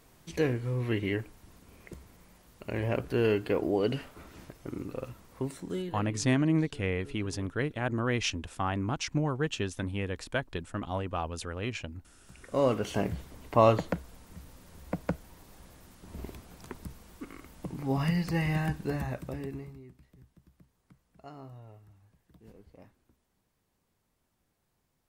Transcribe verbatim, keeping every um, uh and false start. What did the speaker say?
Then over here, I have to get wood, and uh, hopefully... On examining the cave, he was in great admiration to find much more riches than he had expected from Ali Baba's relation. Oh, this thing. Pause. Why did they add that? Why didn't they need to? Ah, uh, yeah, okay.